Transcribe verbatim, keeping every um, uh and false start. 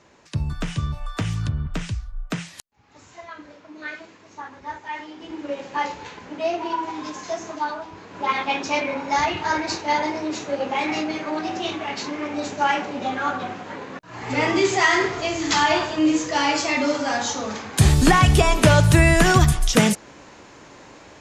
Today we will discuss about plant and children. Light always travels in straight line. They may only change direction when they strike with an object. When the sun is high in the sky, shadows are shown. Light can go through. Trans